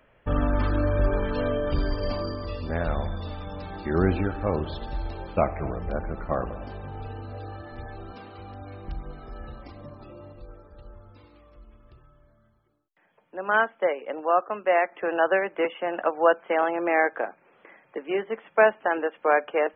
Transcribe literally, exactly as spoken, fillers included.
Now, here is your host, Doctor Rebecca Carlin. Namaste, and welcome back to another edition of What's Ailing America. The views expressed on this broadcast